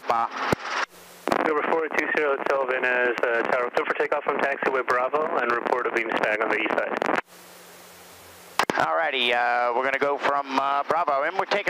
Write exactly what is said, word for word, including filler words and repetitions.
Mile. Silver four two zero, Sullivan is uh, tower clear for takeoff from taxiway Bravo and report a beam snag on the east side. Alrighty, uh, we're going to go from uh, Bravo and we're taking